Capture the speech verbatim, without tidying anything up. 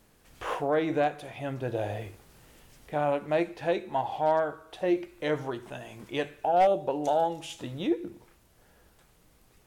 Pray that to Him today. God, make, take my heart, take everything. It all belongs to You.